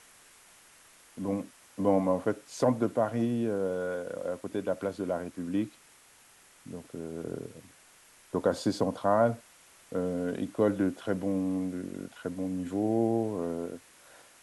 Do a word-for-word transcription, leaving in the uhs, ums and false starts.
Bon, bon, bah, en fait, centre de Paris, euh, à côté de la place de la République, donc, euh, donc assez central. Euh, école de très bon, de très bon niveau. euh,